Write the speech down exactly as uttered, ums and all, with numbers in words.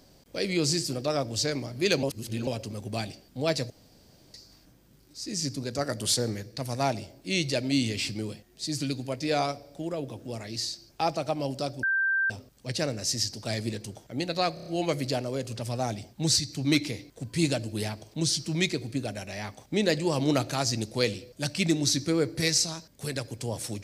Kwa hivyo sisi tunataka kusema vile mlikuwa tumekubali. Mwache. Sisi tungetaka tuseme tafadhali hii jamii iheshimiwe. Sisi tulikupatia kura ukakuwa rais. Hata kama hutaki wachana na sisi tukae vile tuko. Mimi nataka kuomba vijana wetu tafadhali msitumike kupiga ndugu yako. Msitumike kupiga dada yako. Mimi najua hamuna kazi ni kweli, lakini msipewe pesa kwenda kutoa fujo.